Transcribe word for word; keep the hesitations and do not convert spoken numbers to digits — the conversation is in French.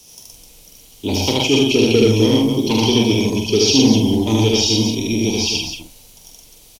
La fracture du calcul humain peut entraîner des complications au niveau inversion et éversion.